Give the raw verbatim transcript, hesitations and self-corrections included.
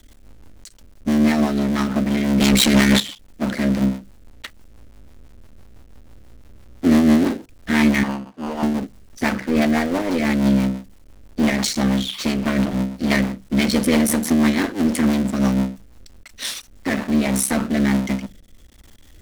ne olur ne yapabilirim diye bir şeyler bakıyordum. Aynen. Takviyeler var ya hani ilaçlar, şey pardon, ilaç, reçeteyle satılmayan vitamin falan. Takviye, supplement dedik.